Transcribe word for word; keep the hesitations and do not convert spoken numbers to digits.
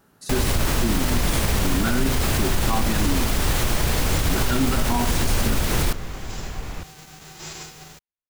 Sister Foods, married to Octavian Moore, the elder half-sister